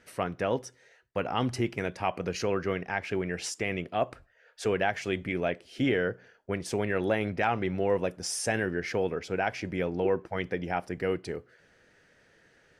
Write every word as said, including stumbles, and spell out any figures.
front delt, but I'm taking the top of the shoulder joint actually when you're standing up. So it'd actually be like here, when so when you're laying down, it'd be more of like the center of your shoulder. So it'd actually be a lower point that you have to go to.